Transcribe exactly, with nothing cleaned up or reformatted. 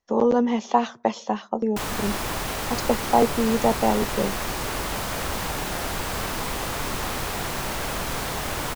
Ddwl ymhellach bellach oddi wrthym, at bethau byd a belgyg.